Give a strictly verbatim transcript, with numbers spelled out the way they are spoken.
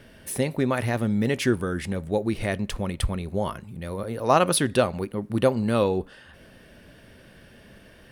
think we might have a miniature version of what we had in twenty twenty-one. You know, a lot of us are dumb. We we don't know